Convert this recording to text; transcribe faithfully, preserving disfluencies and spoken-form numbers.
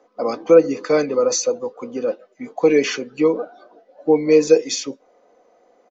Abaturage kandi barasabwa kugira ibikoresho byo kumeza isuku.